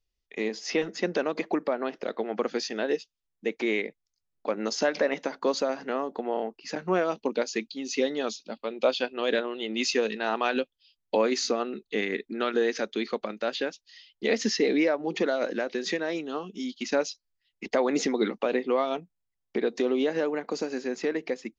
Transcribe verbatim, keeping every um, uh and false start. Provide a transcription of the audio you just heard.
eh, sien- siento, ¿no? que es culpa nuestra como profesionales de que cuando saltan estas cosas, ¿no? Como quizás nuevas, porque hace quince años las pantallas no eran un indicio de nada malo, hoy son, eh, no le des a tu hijo pantallas, y a veces se desvía mucho la, la atención ahí, ¿no? Y quizás está buenísimo que los padres lo hagan, pero te olvidas de algunas cosas esenciales que hace